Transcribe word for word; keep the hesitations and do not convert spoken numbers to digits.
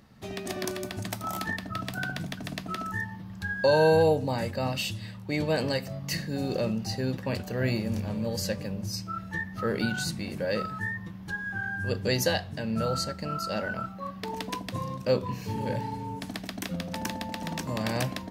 Oh my gosh, we went like two um two point three milliseconds for each speed, right? Wait, wait, is that a milliseconds? I don't know. Oh, okay. Oh yeah.